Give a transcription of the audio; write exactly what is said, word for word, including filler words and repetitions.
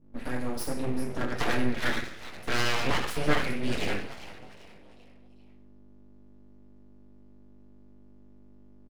حاجة وصلني إن أنت بتعلم حاجة، فلا في فرق كبير يعني.